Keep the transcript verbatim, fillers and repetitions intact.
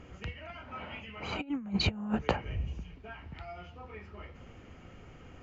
фильм идиот